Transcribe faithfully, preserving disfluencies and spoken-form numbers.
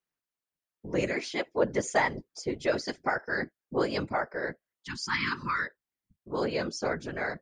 Leadership would descend to Joseph Parker, William Parker, Josiah Hart, William Sojourner,